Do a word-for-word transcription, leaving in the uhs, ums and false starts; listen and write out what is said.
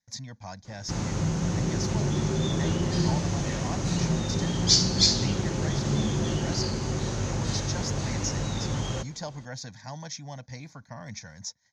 It's in your podcast. And guess what? Now you can call them on your auto insurance too. Make your price with Progressive. It works just the way it sounds. You tell Progressive how much you want to pay for car insurance,